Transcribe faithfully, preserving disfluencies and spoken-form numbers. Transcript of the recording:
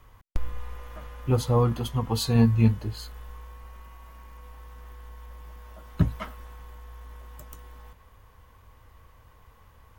Los adultos no poseen dientes.